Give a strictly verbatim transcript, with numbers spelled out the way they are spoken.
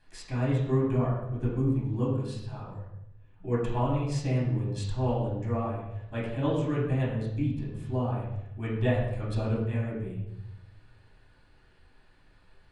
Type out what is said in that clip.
Skies grow dark with a moving locust tower, or tawny sand winds tall and dry, like hell's red banners beat and fly when death comes out of Araby.